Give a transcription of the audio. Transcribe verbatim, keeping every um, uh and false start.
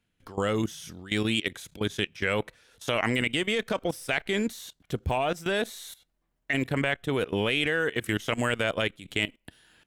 gross, really explicit joke. So I'm going to give you a couple seconds to pause this and come back to it later if you're somewhere that like you can't